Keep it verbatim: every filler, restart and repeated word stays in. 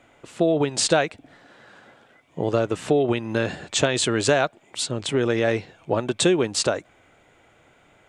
four-win stake, although the four-win uh, chaser is out, so it's really a one to two win stake.